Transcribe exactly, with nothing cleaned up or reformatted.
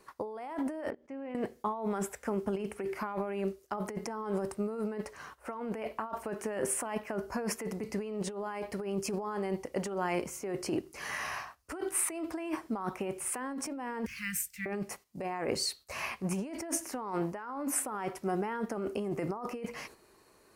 led to an almost complete recovery of the downward movement from the upward cycle posted between July twenty-first and July thirtieth. Put simply, market sentiment has turned bearish due to strong downside momentum in the market